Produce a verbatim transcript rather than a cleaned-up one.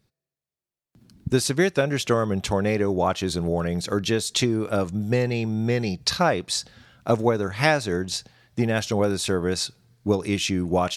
The severe thunderstorm and tornado watches and warnings are just two of many, many types of weather hazards the National Weather Service will issue watch